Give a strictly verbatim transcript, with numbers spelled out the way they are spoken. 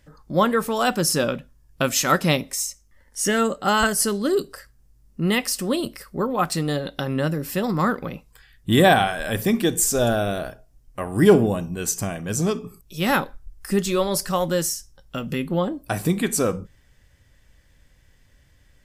wonderful episode of Shark Hanks. So, uh, so Luke, next week, we're watching a, another film, aren't we? Yeah, I think it's uh, a real one this time, isn't it? Yeah. Could you almost call this a big one? I think it's a